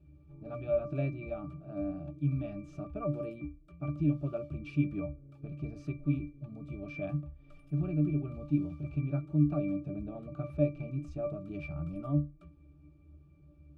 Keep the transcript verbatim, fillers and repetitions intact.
nell'ambito dell'atletica eh, immensa, però vorrei partire un po' dal principio, perché se sei qui un motivo c'è, e vorrei capire quel motivo, perché mi raccontavi mentre prendevamo un caffè che hai iniziato a dieci anni, no?